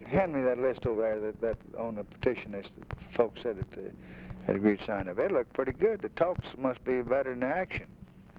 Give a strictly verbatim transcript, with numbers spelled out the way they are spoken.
Hand me that list over there that, that on the petition that folks said that they had agreed to sign up. It looked pretty good. The talks must be better than the action.